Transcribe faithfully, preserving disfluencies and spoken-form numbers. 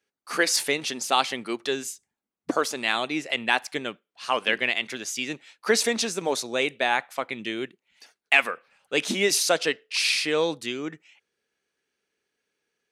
Chris Finch and Sachin Gupta's personalities, and that's gonna how they're gonna enter the season. Chris Finch is the most laid back fucking dude ever. Like, he is such a chill dude.